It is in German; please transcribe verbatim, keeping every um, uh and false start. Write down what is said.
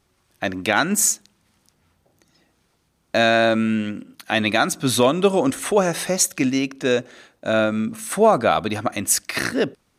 eine ganz, ähm, eine ganz besondere und vorher festgelegte ähm, Vorgabe. Die haben ein Skript.